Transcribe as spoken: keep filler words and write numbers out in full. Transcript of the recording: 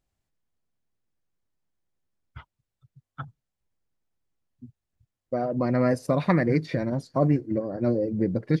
ف- ما انا الصراحه ما لقيتش، انا اصحابي لو انا بكتشف